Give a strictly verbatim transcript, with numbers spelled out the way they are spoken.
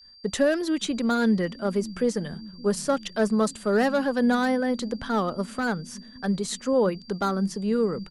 The terms which he demanded of his prisoner were such as must forever have annihilated the power of France and destroyed the balance of Europe.